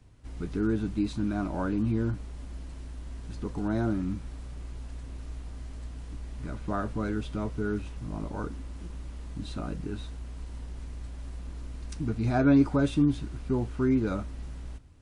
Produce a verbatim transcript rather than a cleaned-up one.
but there is a decent amount of art in here. Just look around and got firefighter stuff. There's a lot of art inside this. But if you have any questions, feel free to